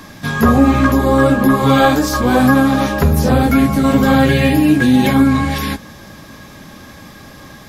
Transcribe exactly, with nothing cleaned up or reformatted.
Kumpul buah suara, tak ditur dari diam.